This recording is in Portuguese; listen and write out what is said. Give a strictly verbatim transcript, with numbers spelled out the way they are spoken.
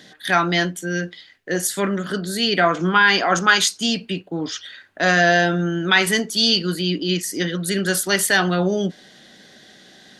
realmente, se formos reduzir aos mais, aos mais típicos, um, mais antigos, e, e reduzirmos a seleção a um